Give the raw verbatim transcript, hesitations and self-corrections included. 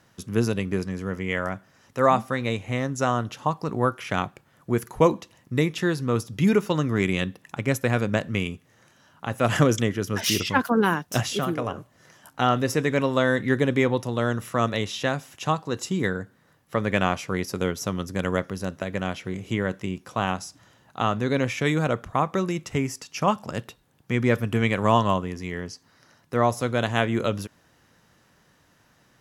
visiting Disney's Riviera, they're offering a hands-on chocolate workshop with, quote, nature's most beautiful ingredient. I guess they haven't met me. I thought I was nature's most a beautiful. Chocolat. A chocolat. Um, they said they're going to learn, you're going to be able to learn from a chef chocolatier from the ganachery. So there's someone's going to represent that ganachery here at the class. Um, they're going to show you how to properly taste chocolate. Maybe I've been doing it wrong all these years. They're also going to have you observe